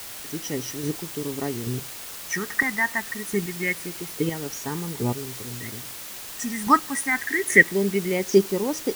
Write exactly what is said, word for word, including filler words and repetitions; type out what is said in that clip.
отвечающего за культуру в районе, четкая дата открытия библиотеки стояла в самом главном календаре. Через год после открытия план библиотеки Роста